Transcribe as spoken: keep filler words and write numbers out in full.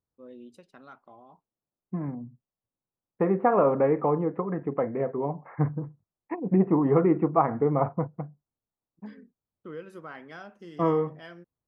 Người thì chắc chắn là có. Ừm, thế thì chắc là ở đấy có nhiều chỗ để chụp ảnh đẹp, đúng không? Đi chủ yếu đi chụp ảnh thôi mà. Chủ yếu là chụp ảnh nhá, thì Ừ. em